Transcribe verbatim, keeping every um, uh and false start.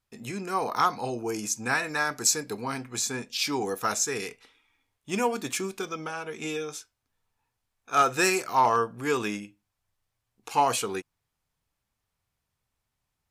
You know I'm always ninety-nine percent to one hundred percent sure if I say it. You know what the truth of the matter is? Uh, they are really partially